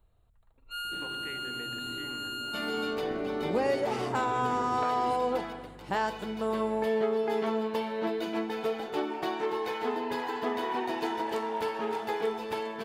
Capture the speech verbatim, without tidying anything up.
Where you howl at the moon,